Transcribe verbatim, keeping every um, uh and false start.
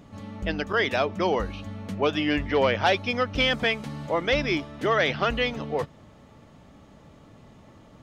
in the great outdoors. Whether you enjoy hiking or camping, or maybe you're a hunting or